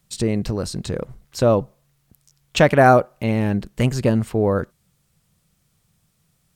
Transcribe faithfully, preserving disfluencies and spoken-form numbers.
interesting to listen to. So check it out. And thanks again for